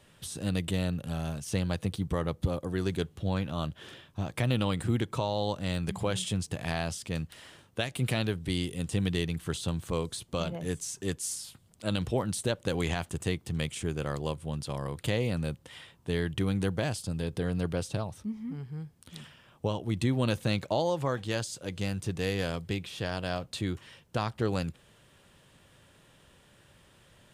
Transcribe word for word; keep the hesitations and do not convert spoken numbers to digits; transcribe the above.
And again, uh, Sam, I think you brought up a, a really good point on uh, kind of knowing who to call and the questions to ask, and that can kind of be intimidating for some folks, but it it's it's an important step that we have to take to make sure that our loved ones are okay and that they're doing their best and that they're in their best health. Mm-hmm. Mm-hmm. Well, we do want to thank all of our guests again today. A big shout out to Doctor Len